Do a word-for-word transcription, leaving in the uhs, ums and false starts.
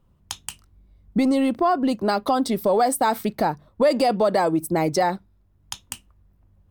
Benin Republic na country for West Africa wey get border wit Niger.